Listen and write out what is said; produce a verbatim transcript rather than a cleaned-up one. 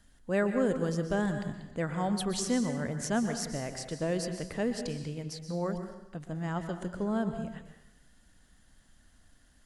Where wood was abundant, their homes were similar in some respects to those of the coast Indians north of the mouth of the Columbia.